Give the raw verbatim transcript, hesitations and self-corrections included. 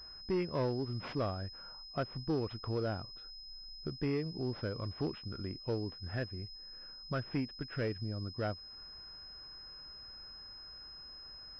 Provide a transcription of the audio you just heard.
Being old and sly, I forbore to call out, but being also unfortunately old and heavy, my feet betrayed me on the gravel.